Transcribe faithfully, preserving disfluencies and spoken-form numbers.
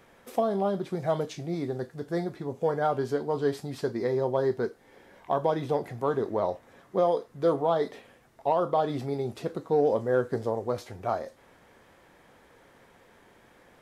Fine line between how much you need, and the, the thing that people point out is that, well, Jason, you said the A L A, but our bodies don't convert it well. Well, they're right. Our bodies meaning typical Americans on a Western diet.